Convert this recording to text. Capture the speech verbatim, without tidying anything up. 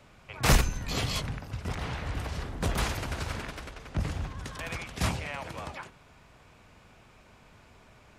Enemy taking Alpha.